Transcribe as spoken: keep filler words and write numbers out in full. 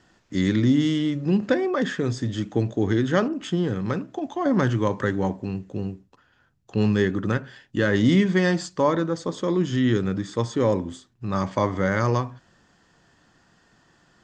ele não tem mais chance de concorrer, ele já não tinha, mas não concorre mais de igual para igual com, com, com o negro, né? E aí vem a história da sociologia, né, dos sociólogos na favela.